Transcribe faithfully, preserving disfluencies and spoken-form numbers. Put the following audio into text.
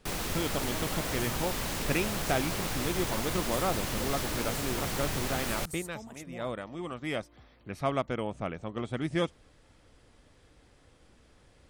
de tormentosas que dejó treinta litros y medio por metro cuadrado, según la Confederación Hidrográfica de Segura, en apenas media hora. Muy buenos días, les habla Pedro González. Aunque los servicios